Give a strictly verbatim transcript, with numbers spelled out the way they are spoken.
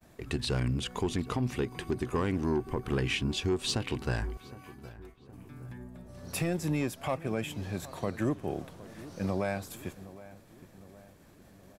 zones, causing conflict with the growing rural populations who have settled there. Tanzania's population has quadrupled in the last fifty